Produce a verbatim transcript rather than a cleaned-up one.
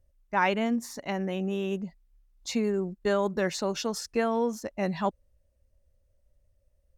guidance and they need to build their social skills and help